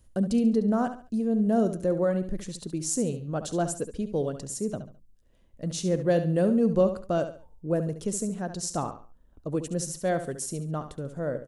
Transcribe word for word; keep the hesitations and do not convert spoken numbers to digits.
Undine did not even know that there were any pictures to be seen, much less that people went to see them. And she had read no new book but When the Kissing Had to Stop, of which Missus Fairford seemed not to have heard.